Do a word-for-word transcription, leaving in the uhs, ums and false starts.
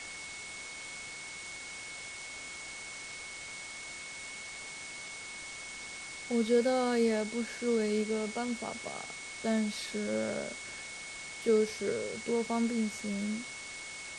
我觉得也不失为一个办法吧，但是就是多方并行。